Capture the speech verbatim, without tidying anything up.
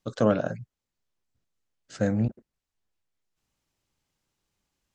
اكتر ولا اقل. فاهمني؟